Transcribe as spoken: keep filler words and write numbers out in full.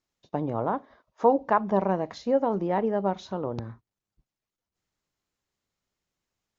espanyola, fou cap de redacció del Diari de Barcelona.